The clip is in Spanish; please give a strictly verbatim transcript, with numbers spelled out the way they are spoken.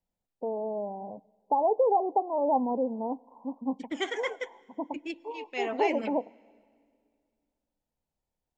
Eh, parece igualito me voy a morir, ¿no? Sí, pero bueno,